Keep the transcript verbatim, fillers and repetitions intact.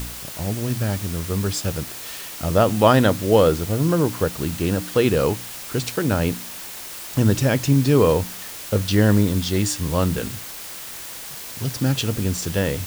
all the way back in November seventh. Now, that lineup was, if I remember correctly, Dana Plato, Christopher Knight, and the tag team duo of Jeremy and Jason London. Let's match it up against today.